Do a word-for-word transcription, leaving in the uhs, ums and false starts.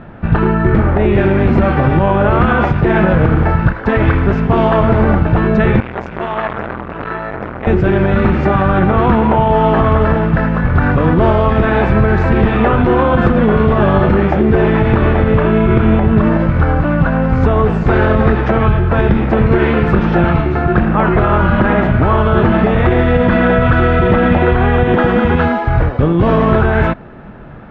The enemies of the Lord are scattered. Take the spoil, take the spoil. His enemies are no more. The Lord has mercy on those who love His name. So sound the trumpet and raise a shout. Our God has won again. The Lord has